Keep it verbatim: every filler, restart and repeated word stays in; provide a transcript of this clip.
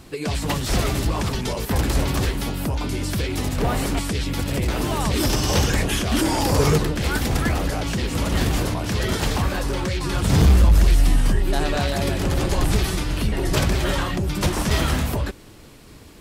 They also want to say you're welcome, motherfuckers ungrateful. Fuck with me, it's fatal. What's the decision for pain on the table? Oh, man, shot. I got shit, my dreams and my dreams. I'm at the range and I'm shooting off whiskey. Keep a weapon and I move through the city. Fuck